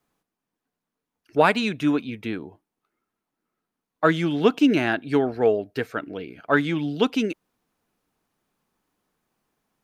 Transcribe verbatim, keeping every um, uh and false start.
Why do you do what you do? Are you looking at your role differently? Are you looking